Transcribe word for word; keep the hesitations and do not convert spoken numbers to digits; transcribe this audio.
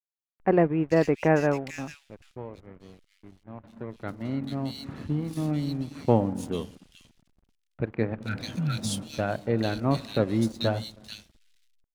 a la vida de cada uno. Percorrere il nostro cammino fino in fondo, perché la sua vita è la nostra vita